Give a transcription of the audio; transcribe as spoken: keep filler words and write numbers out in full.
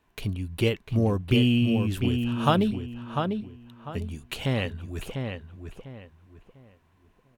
Can you get can more you bees, get more bees with honey, with honey, than you can with, with, with